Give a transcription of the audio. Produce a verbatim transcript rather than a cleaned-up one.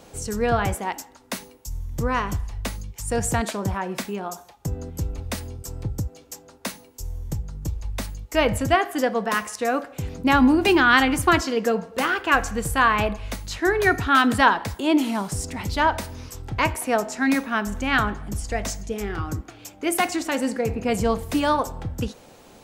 is to realize that breath is so central to how you feel. Good, so that's the double backstroke. Now moving on, I just want you to go back out to the side, turn your palms up. Inhale, stretch up. Exhale, turn your palms down and stretch down. This exercise is great because you'll feel the